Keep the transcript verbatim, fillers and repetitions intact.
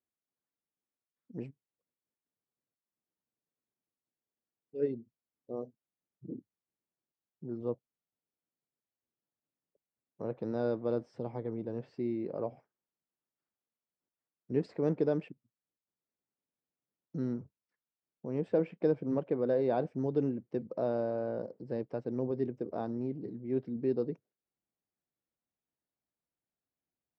إمم. طيب. آه. بالضبط. ولكنها بلد الصراحة جميلة، نفسي أروحها. نفسي كمان كده أمشي إمم. ونفسي أمشي كده في المركب ألاقي عارف المُدن اللي بتبقى زي بتاعة النوبة دي اللي بتبقى على النيل، البيوت البيضا دي؟